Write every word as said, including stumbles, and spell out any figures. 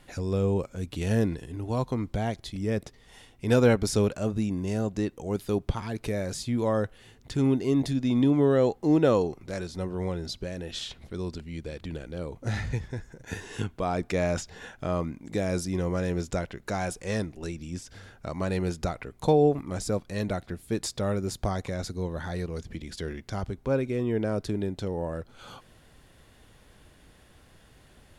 Hello again, and welcome back to yet another episode of the Nailed It Ortho podcast. You are tuned into the numero uno, that is number one in Spanish, for those of you that do not know, podcast. Um, guys, you know, my name is Doctor Guys and ladies. Uh, my name is Doctor Cole. Myself and Doctor Fitz started this podcast to go over high-yield orthopedic surgery topic, but again, you're now tuned into our